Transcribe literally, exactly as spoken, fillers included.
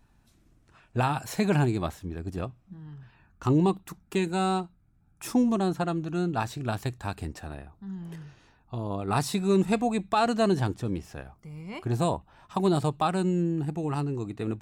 라섹을 하는 게 맞습니다. 그죠? 음. 각막 두께가 충분한 사람들은 라식, 라섹 다 괜찮아요. 음. 어, 라식은 회복이 빠르다는 장점이 있어요. 네. 그래서 하고 나서 빠른 회복을 하는 거기 때문에